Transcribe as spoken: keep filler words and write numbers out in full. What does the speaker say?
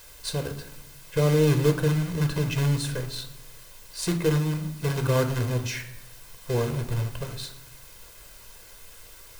Sonnet. Johnny looking into Jean's face, seeking in the garden hedge for an opening place.